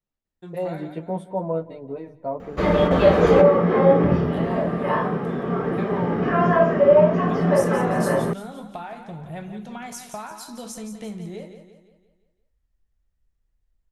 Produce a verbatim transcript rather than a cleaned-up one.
Entende? Tipo uns comandos em inglês e tal, que a gente É, eu, quando você está estudando Python, é muito mais fácil de você entender